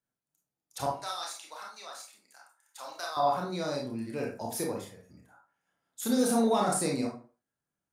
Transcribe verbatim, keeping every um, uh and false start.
정당화시키고 합리화시킵니다. 정당화와 합리화의 논리를 없애버리셔야 됩니다. 수능에 성공한 학생이요.